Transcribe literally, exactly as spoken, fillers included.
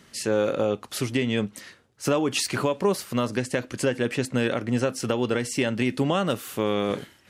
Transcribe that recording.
к обсуждению садоводческих вопросов. У нас в гостях председатель общественной организации «Садоводы России» Андрей Туманов.